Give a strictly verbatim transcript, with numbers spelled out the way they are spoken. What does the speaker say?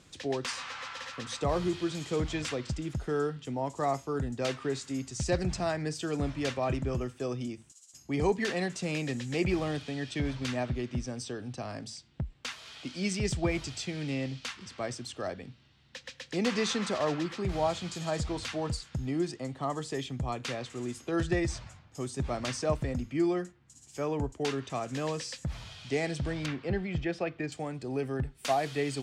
sports, from star hoopers and coaches like Steve Kerr, Jamal Crawford, and Doug Christie to seven-time Mister Olympia bodybuilder Phil Heath. We hope you're entertained and maybe learn a thing or two as we navigate these uncertain times. The easiest way to tune in is by subscribing. In addition to our weekly Washington High School sports news and conversation podcast released Thursdays, hosted by myself, Andy Bueller, fellow reporter Todd Millis, Dan is bringing you interviews just like this one delivered five days a week.